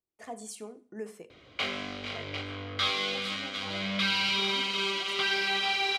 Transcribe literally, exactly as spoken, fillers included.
tradition le fait.